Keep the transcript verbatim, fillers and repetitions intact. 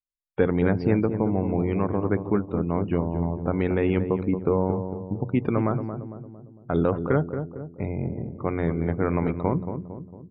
termina siendo como muy un horror de culto, ¿no? Yo también leí un poquito, un poquito nomás a Lovecraft eh, con el Necronomicon